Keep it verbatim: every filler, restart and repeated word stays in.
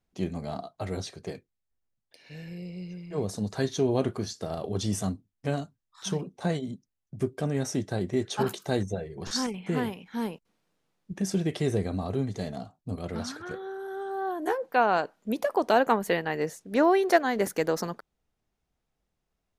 っていうのがあるらしくて、へ要はえ。その体調を悪くしたおじいさんが、ちょはい。タイ、物価の安いタイで長あ、期滞在をはいはして、いはい。で、それで経済が回るみたいなのがあるらしくて。ああ、なんか見たことあるかもしれないです。病院じゃないですけど、その